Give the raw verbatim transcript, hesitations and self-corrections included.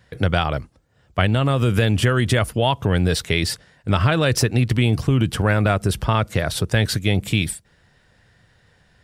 written about him by none other than Jerry Jeff Walker in this case, and the highlights that need to be included to round out this podcast. So thanks again, Keith.